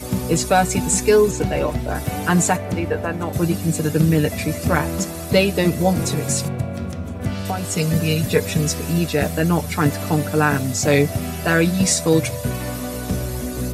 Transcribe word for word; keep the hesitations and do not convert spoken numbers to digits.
is firstly the skills that they offer, and secondly that they're not really considered a military threat. They don't want to ex- fighting the Egyptians for Egypt. They're not trying to conquer land, so they're a useful